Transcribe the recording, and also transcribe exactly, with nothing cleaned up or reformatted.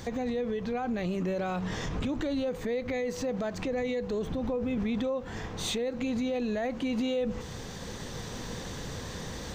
लेकिन ये विड्रा नहीं दे रहा क्योंकि ये फेक है। इससे बच के रहिए। दोस्तों को भी वीडियो शेयर कीजिए, लाइक कीजिए।